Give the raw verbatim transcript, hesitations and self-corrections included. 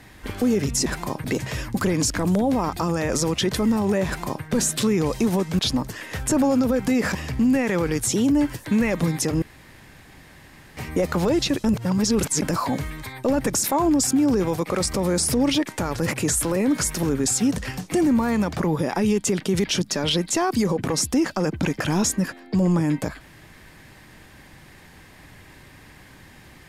Уявіть хобі. Українська мова, але звучить вона легко, пестливо і водночас. Це було нове дихання, не революційне, не бунтівне. Як вечір на мазурці дахом. Латекс Фауно сміливо використовує суржик та легкий сленг, стволивий світ, де немає напруги, а є тільки відчуття життя в його простих, але прекрасних моментах.